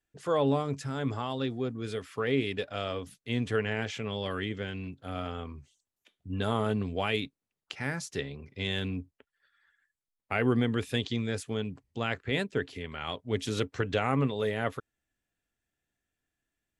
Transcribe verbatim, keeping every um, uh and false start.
For a long time, Hollywood was afraid of international or even um, non-white casting. And I remember thinking this when Black Panther came out, which is a predominantly African